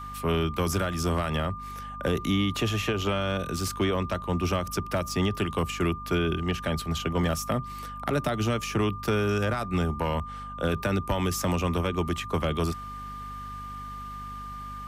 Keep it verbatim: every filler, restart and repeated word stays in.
w, do zrealizowania. I cieszę się, że zyskuje on taką dużą akceptację nie tylko wśród y, mieszkańców naszego miasta, ale także wśród y, radnych, bo y, ten pomysł samorządowego Bycikowego